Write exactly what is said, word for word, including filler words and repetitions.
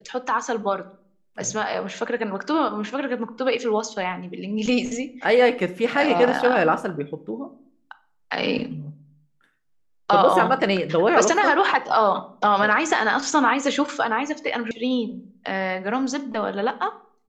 بتحط عسل برضه. اسمها مش فاكره، كان مكتوبه مش فاكره كانت مكتوبه ايه في الوصفه يعني بالانجليزي. ايوه كانت في حاجه كده شبه اه العسل بيحطوها. اي مم. طب اه بصي عامه اه ايه، دوري على بس انا الوصفه. هروح أت... اه اه ما انا عايزه، انا اصلا عايزه اشوف، انا عايزه أفت... انا مش عشرين آه جرام زبده ولا لا.